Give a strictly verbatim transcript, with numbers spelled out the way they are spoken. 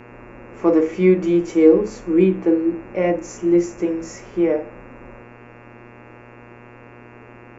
For the few details, read the ads listings here.